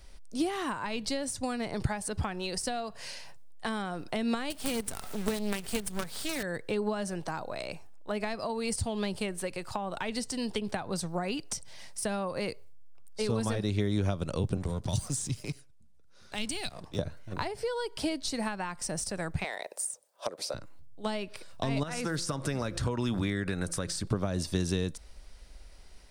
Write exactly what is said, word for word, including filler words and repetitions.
yeah, I just want to impress upon you. So, um, and my kids, when my kids were here, it wasn't that way. Like I've always told my kids they could call. I just didn't think that was right. So it, it so was. So am I to hear you have an open door policy? I do. Yeah. I, I feel like kids should have access to their parents. one hundred percent. Like, unless I, I, there's something like totally weird and it's like supervised visits.